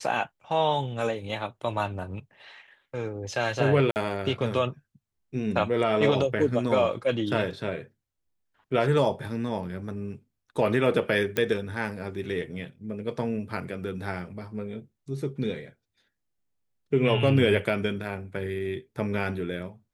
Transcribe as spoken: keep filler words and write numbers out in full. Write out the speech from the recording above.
สะอาดห้องอะไรอย่างเงี้ยครับประมาณนั้นเออใช่ใช่เพราะเวลาที่คุเออณต้นอืมครับเวลาที่เราออกไปคุณต้นพูดมาก็ข้างนอกก็ดีใช่ใช่เวลาที่เราออกไปข้างนอกเนี่ยมันก่อนที่เราจะไปได้เดินห้างอดิเรกเนี่ยมันก็ต้องผ่านการเดินทางป่ะมันก็รู้สึกเหนื่อยอ่ะซึ่งอืเราก็เหนื่อยจากการมเดินทางไปทำงานอยู่แล้ว